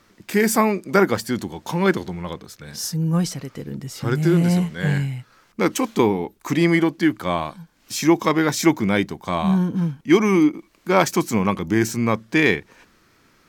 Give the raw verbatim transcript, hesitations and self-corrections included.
計算誰かしてるとか考えたこともなかったですね。すごいされてるんですよね。されてるんですよね、えー、だからちょっとクリーム色っていうか白壁が白くないとか、うんうん、夜が一つのなんかベースになって